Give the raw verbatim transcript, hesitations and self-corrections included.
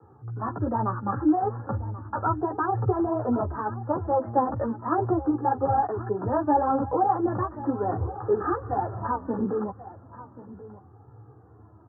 Was du danach machen willst? Ob auf der Baustelle, in der Kfz-Werkstatt, im Zahntechniklabor, im Friseursalon oder in der Backstube. Im Handwerk hast du die Dinge.